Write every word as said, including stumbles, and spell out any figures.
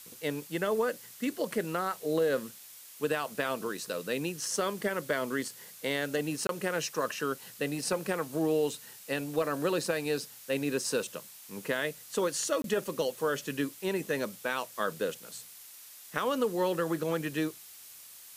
And you know what? People cannot live without boundaries, though. They need some kind of boundaries, and they need some kind of structure. They need some kind of rules. And what I'm really saying is they need a system, okay? So it's so difficult for us to do anything about our business. How in the world are we going to do